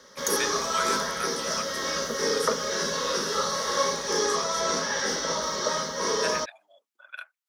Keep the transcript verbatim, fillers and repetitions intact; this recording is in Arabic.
لا، لا، لا، لا.